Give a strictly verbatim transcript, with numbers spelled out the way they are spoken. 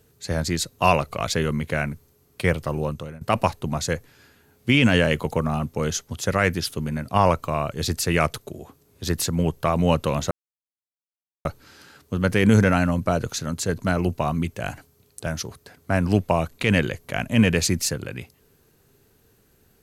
Sehän siis alkaa, se ei ole mikään kertaluontoinen tapahtuma. Se viina jäi kokonaan pois, mutta se raitistuminen alkaa ja sitten se jatkuu. Ja sitten se muuttaa muotoonsa. Mutta mä tein yhden ainoan päätöksen, on se, että mä en lupaa mitään tämän suhteen. Mä en lupaa kenellekään, en edes itselleni.